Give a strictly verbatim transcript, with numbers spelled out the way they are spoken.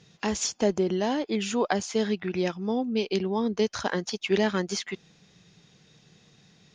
À Cittadella, il joue assez régulièrement mais est loin d'être un titulaire indiscutable.